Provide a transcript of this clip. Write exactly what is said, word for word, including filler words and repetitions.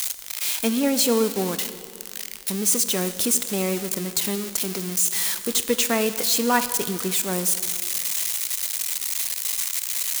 And here is your reward." And Missus Joe kissed Mary with a maternal tenderness which betrayed that she liked the English rose.